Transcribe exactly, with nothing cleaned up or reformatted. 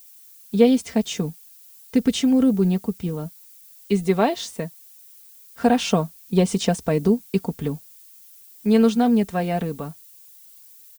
Я есть хочу. Ты почему рыбу не купила? Издеваешься? Хорошо, я сейчас пойду и куплю. Не нужна мне твоя рыба.